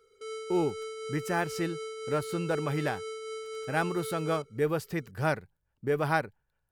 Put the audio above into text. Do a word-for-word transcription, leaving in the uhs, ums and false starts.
ओ विचारशील र सुन्दर महिला, राम्रोसँग व्यवस्थित घर, व्यवहार